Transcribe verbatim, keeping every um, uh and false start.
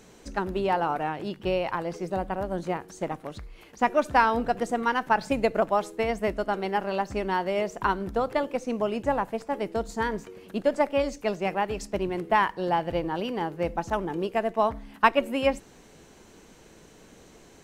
es canvia l'hora i que a les sis de la tarda doncs, ja serà fosc. S'acosta un cap de setmana farcit de propostes de tota mena relacionades amb tot el que simbolitza la festa de Tots Sants i tots aquells que els agradi experimentar l'adrenalina de passar una mica de por, aquests dies